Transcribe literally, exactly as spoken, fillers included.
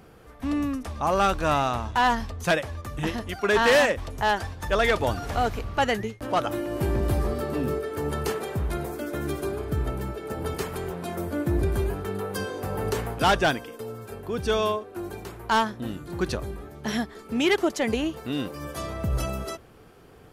అలాగా సరే ఇప్పుడైతే ఎలాగే బాగుంది. ఓకే పదండి. పద. రాజానికి కూర్చో. కూర్చో. మీరే కూర్చోండి.